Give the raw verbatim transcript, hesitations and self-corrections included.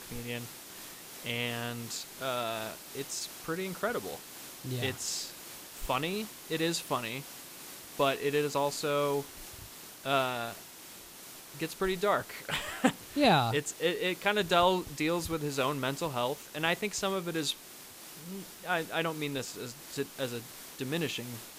comedian, and uh, it's pretty incredible. Yeah. It's funny. It is funny, but it is also uh, gets pretty dark. Yeah. It's it, it kind of del- deals with his own mental health, and I think some of it is. I, I don't mean this as as a diminishing